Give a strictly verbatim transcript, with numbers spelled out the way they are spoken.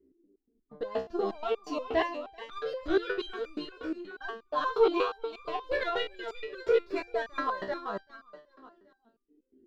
ব্যর্থ হওয়ার চিন্তায় আমি ঘুর বিরতি তাহলে এখন আমার নিজের কাছে খেতে হয়।